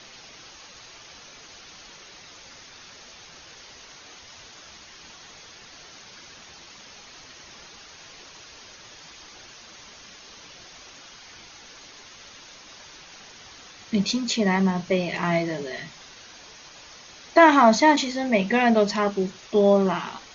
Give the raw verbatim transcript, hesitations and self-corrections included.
你听起来蛮悲哀的嘞，但好像其实每个人都差不多啦。